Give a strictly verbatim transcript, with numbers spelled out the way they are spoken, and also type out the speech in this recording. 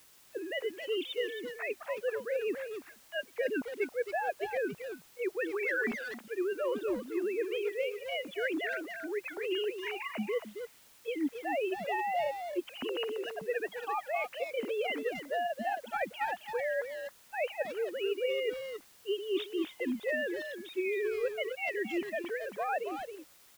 Meditation. I called it a rave. I'm gonna stick with that because it was weird, but it was also really amazing. And turned out really, really this insight that became a bit of a topic in the end of the, the podcast where I have related A D H D symptoms to an energy center in the body.